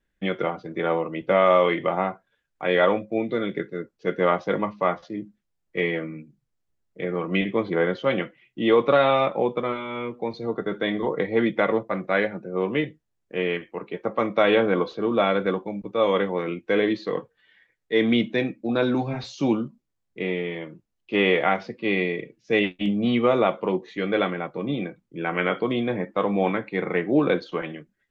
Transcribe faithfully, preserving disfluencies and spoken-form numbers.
te vas a sentir adormitado y vas a, a llegar a un punto en el que te- se te va a hacer más fácil eh, eh, dormir y conciliar el sueño. Y otra, otra consejo que te tengo es evitar las pantallas antes de dormir, eh, porque estas pantallas de los celulares, de los computadores o del televisor emiten una luz azul eh, que hace que se inhiba la producción de la melatonina. Y la melatonina es esta hormona que regula el sueño.